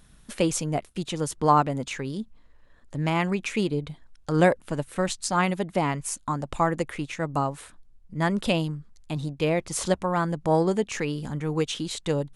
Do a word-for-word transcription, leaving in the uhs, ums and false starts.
Facing that featureless blob in the tree, the man retreated, alert for the first sign of advance on the part of the creature above. None came, and he dared to slip around the bole of the tree under which he stood